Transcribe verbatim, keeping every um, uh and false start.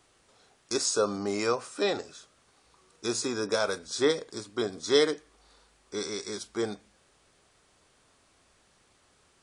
It's a meal finish. It's either got a jet, it's been jetted, it, it, it's been